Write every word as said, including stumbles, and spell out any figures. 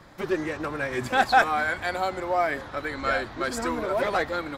But didn't get nominated. That's right, and, and Home and Away, I think it may, yeah, may still, I feel like Home and Away.